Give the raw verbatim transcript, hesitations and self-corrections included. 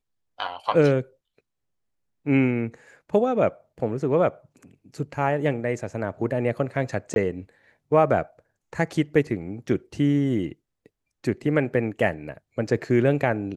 อ่าความจริงเอออืมเพราะว่าแบบผมรู้สึกว่าแบบสุดท้ายอย่างในศาสนาพุทธอันเนี้ยค่อนข้างชัดเจนว่าแบบถ้าคิดไปถึงจุดที่จุดที่มันเป็นแก่นน่ะมันจะคือเรื่องการ